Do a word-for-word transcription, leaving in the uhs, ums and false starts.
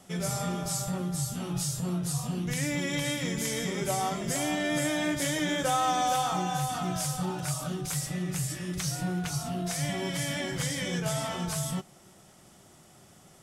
Mira, mira, mira.